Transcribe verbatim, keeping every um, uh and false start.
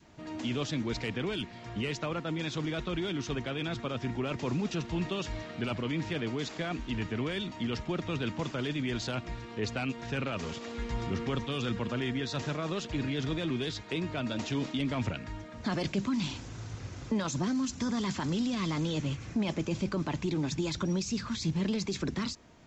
y dos en Huesca y Teruel. Y a esta hora también es obligatorio el uso de cadenas para circular por muchos puntos de la provincia de Huesca y de Teruel, y los puertos del Portalet y Bielsa están cerrados. Los puertos del Portalet y Bielsa cerrados y riesgo de aludes en Candanchú y en Canfrán. A ver qué pone. Nos vamos toda la familia a la nieve. Me apetece compartir unos días con mis hijos y verles disfrutar.